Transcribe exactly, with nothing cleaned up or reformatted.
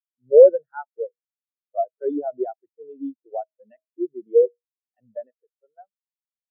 more than halfway. So I pray you have the opportunity to watch the next few videos and benefit from them.